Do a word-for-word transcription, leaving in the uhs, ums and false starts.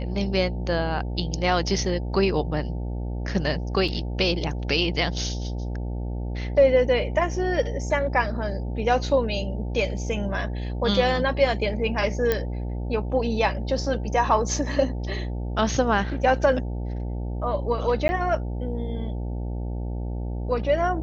那边的饮料就是贵我们可能贵一倍两倍这样。对对对，但是香港很比较出名点心嘛，我觉得嗯，那边的点心还是有不一样，就是比较好吃，哦，是吗？比较正。哦，我我觉得，嗯，我觉得